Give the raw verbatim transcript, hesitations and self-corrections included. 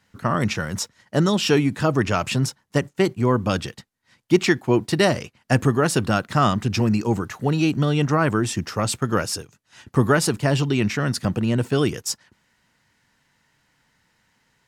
car insurance, and they'll show you coverage options that fit your budget. Get your quote today at Progressive dot com to join the over twenty-eight million drivers who trust Progressive. Progressive Casualty Insurance Company and Affiliates.